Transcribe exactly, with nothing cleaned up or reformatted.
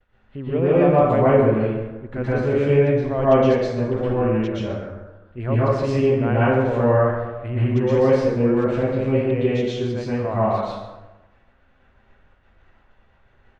He really, he really loved Waverly because, because their feelings and projects never toward each other. He hoped, he hoped to see him united for, and he rejoiced that they were effectively engaged in the same cause.